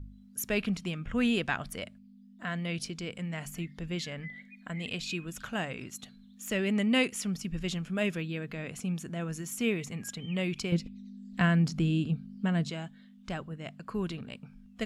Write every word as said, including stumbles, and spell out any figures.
spoken to the employee about it and noted it in their supervision, and the issue was closed. So in the notes from supervision from over a year ago, it seems that there was a serious incident noted and the manager dealt with it accordingly. The